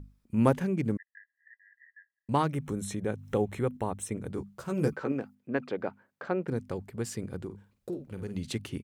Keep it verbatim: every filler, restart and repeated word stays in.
ꯃꯊꯪꯒꯤ ꯅꯨꯃꯤꯠ ꯃꯥꯒꯤ ꯄꯨꯟꯁꯤꯗ ꯇꯧꯈꯤꯕ ꯄꯥꯞꯁꯤꯡ ꯑꯗꯨ ꯈꯪꯅ ꯈꯪꯅ ꯅꯠꯇ꯭ꯔꯒ ꯈꯪꯗꯅ ꯇꯧꯈꯤꯕꯁꯤꯡ ꯑꯗꯨ ꯀꯣꯛꯅꯕ ꯅꯤꯖꯈꯤ꯫